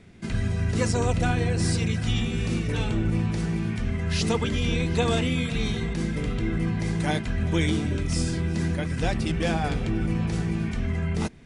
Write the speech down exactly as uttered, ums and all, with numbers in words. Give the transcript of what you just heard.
Где золотая середина, чтобы не говорили, как быть, когда тебя